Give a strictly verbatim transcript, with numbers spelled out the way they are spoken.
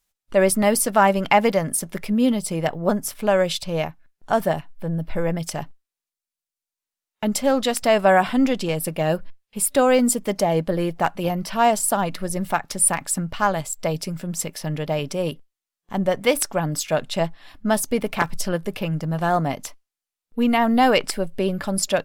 There is no surviving evidence of the community that once flourished here, other than the perimeter. Until just over a hundred years ago, historians of the day believed that the entire site was in fact a Saxon palace dating from six hundred A D, and that this grand structure must be the capital of the Kingdom of Elmet. We now know it to have been constructed